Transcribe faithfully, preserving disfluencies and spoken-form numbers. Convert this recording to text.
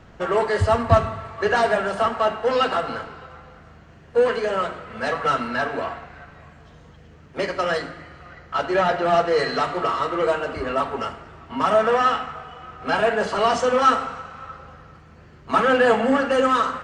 ලෝකේ සම්පත් බෙදා ගන්න සම්පත් පොල්ල ගන්න. ඕටි ගන්න මරුණා මරුවා. මේක තමයි අධිරාජ්‍යවාදයේ ලකුණ අඳුර ගන්න තියෙන ලකුණ. මරනවා, මරන්න සලසනවා, මරන්න මුහුණ දෙනවා.